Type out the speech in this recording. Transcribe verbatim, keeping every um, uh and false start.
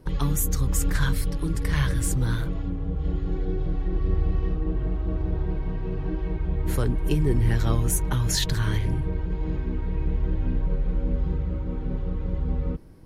Ausdruckskraft und Charisma. Von innen heraus ausstrahlen.